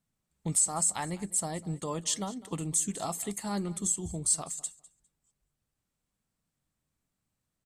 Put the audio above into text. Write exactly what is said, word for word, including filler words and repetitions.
und saß einige Zeit in Deutschland und in Südafrika in Untersuchungshaft.